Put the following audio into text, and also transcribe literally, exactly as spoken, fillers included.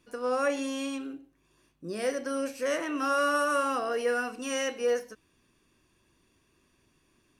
Twoim, niech duszę moją w niebie